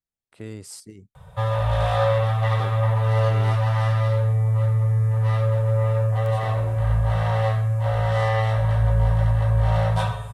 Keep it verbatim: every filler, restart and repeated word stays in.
اوكي سي. اوكي تشاو.